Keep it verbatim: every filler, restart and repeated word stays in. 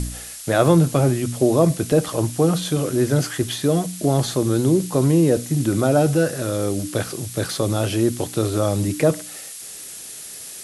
Mais avant de parler du programme, peut-être un point sur les inscriptions. Où en sommes-nous? Combien y a-t-il de malades euh, ou, per ou personnes âgées, porteuses de handicap